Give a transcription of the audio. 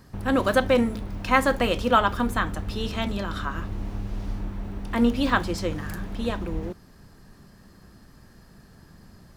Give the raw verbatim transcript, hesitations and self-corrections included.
แล้วหนูก็จะเป็นแค่สเตจที่รอรับคำสั่งจากพี่แค่นี้เหรอคะอันนี้พี่ถามเฉยๆนะพี่อยากรู้